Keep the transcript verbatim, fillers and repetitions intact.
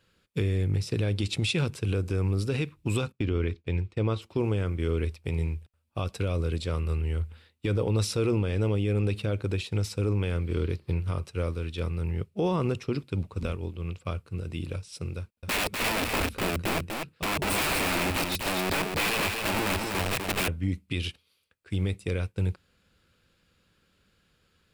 Ee, mesela geçmişi hatırladığımızda hep uzak bir öğretmenin, temas kurmayan bir öğretmenin hatıraları canlanıyor. Ya da ona sarılmayan ama yanındaki arkadaşına sarılmayan bir öğretmenin hatıraları canlanıyor. O anda çocuk da bu kadar olduğunun farkında değil aslında. Farkında değil. Büyük bir kıymet yarattığını